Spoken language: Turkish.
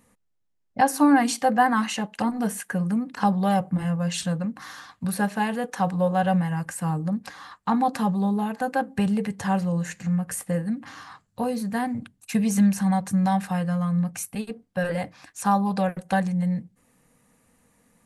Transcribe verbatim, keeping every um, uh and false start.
Ya sonra işte ben ahşaptan da sıkıldım, tablo yapmaya başladım. Bu sefer de tablolara merak saldım. Ama tablolarda da belli bir tarz oluşturmak istedim. O yüzden kübizm sanatından faydalanmak isteyip böyle Salvador Dali'nin